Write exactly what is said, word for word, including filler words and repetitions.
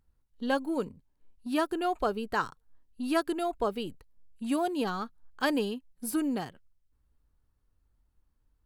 લગુન, યજ્ઞોપવિતા, યજ્ઞોપવિત, યોન્યા અને ઝુન્નર.